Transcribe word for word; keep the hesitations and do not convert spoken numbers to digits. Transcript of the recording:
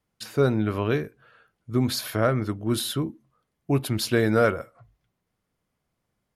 Ta n lebɣi d umsefham deg wussu ur ttmeslayen ara.